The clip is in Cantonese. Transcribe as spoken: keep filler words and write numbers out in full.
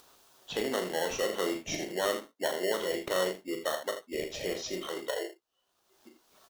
請問我想去荃灣環窩仔街要搭乜嘢車先去到？